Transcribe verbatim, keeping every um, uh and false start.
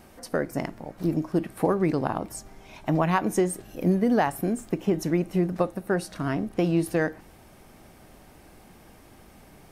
For example, we've included four read-alouds, and what happens is in the lessons, the kids read through the book the first time, they use their